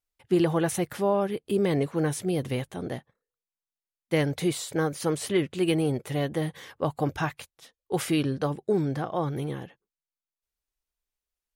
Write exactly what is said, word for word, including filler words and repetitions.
ville hålla sig kvar i människornas medvetande. Den tystnad som slutligen inträdde var kompakt och fylld av onda aningar.